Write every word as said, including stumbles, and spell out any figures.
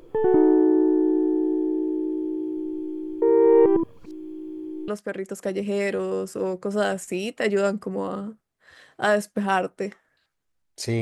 Los perritos callejeros o cosas así te ayudan como a, a despejarte. Sí.